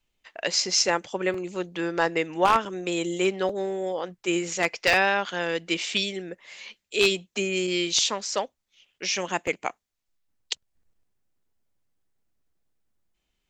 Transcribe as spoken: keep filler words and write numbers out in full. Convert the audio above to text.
Euh, C'est c'est un problème au niveau de ma mémoire, mais les noms des acteurs, euh, des films et des chansons, je me rappelle pas.